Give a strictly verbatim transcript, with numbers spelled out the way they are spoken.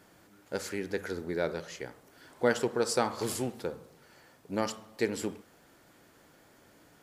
a ferir da credibilidade da região. Com esta operação resulta nós termos